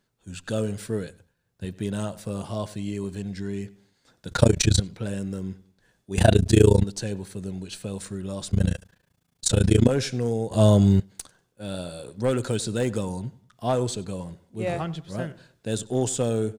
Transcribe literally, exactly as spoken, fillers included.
who's going through it. They've been out for half a year with injury. The coach isn't playing them. We had a deal on the table for them which fell through last minute. So the emotional um, uh, roller coaster they go on, I also go on. With yeah, one hundred percent. Right? There's also